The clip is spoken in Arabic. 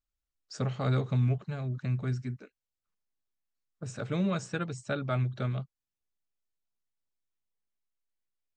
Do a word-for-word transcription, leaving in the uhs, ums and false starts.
بصراحة أداؤه كان مقنع وكان كويس جدا، بس أفلامه مؤثرة بالسلب على المجتمع.